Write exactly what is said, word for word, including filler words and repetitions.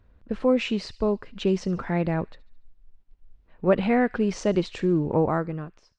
Before she spoke, Jason cried out, "What Heracles said is true, O Argonauts.